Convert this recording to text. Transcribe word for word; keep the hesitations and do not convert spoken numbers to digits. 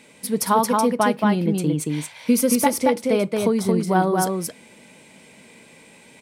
were targeted, targeted by, communities by communities who suspected, who suspected they had poisoned wells, wells